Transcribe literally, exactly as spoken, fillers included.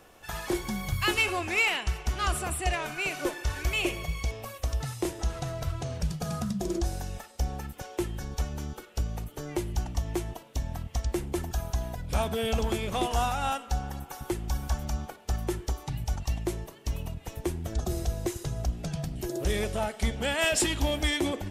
Amigo Mi, nossa ser amigo Mi. Cabelo enrolado, preta que mexe comigo,